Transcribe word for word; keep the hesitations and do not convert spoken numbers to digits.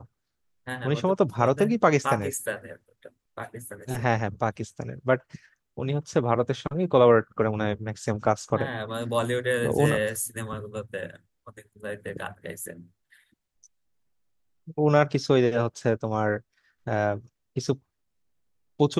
হ্যাঁ হ্যাঁ, উনি ও তো সম্ভবত ভারতের বোধহয় কি পাকিস্তানের। পাকিস্তানের, ওটা পাকিস্তানের ছিল। হ্যাঁ হ্যাঁ, পাকিস্তানের, বাট উনি হচ্ছে ভারতের সঙ্গে কোলাবোরেট করে মনে হয় ম্যাক্সিমাম কাজ করেন। হ্যাঁ মানে বলিউডের তো যে ওনা- সিনেমাগুলোতে অনেক গুলাইতে গান গাইছেন। ওনার কিছু ওই যে হচ্ছে তোমার আহ, কিছু প্রচুর